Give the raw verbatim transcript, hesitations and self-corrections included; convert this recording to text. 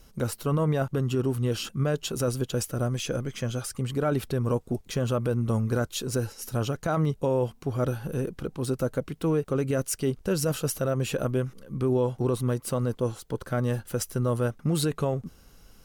Gastronomia, będzie również mecz. Zazwyczaj staramy się, aby księża z kimś grali. W tym roku księża będą grać ze strażakami o puchar prepozyta kapituły kolegiackiej. Też zawsze staramy się, aby było urozmaicone to spotkanie festynowe muzyką.